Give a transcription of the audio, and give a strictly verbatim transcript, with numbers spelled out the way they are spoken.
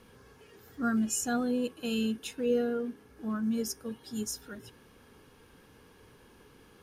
Vermicelli, a trio or musical piece for three.